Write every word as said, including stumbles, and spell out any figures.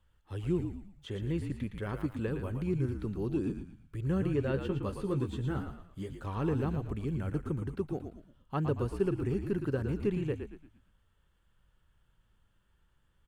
ஐயோ, சென்னை சிட்டி டிராஃபிக்ல வண்டியை நிறுத்தும் போது பின்னாடி ஏதாச்சும் பஸ் வந்துச்சுன்னா என் காலெல்லாம் அப்படியே நடுக்கம் எடுத்துக்கும். அந்த பஸ்ல பிரேக் இருக்குதானே தெரியல.